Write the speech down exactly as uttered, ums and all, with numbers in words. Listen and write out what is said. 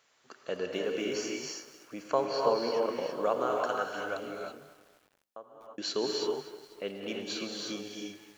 At the database, we found stories about Rama Kannabiran, Yusuf, and Lim Sun Gee.